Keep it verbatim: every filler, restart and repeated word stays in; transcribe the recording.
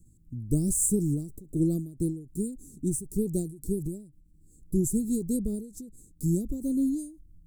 दस लक्ख कोला मते लोकें इस खेढा गी खेढेआ ऐ। तुसें गी एह्दे बारे च कि'यां पता नेईं ऐ?